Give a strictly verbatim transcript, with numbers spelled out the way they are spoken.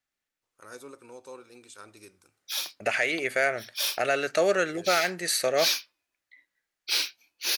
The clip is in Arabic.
انا عايز اقول لك ان هو طور الانجليش عندي جدا. ده حقيقي فعلا. انا اللي طور اللغة عندي الصراحة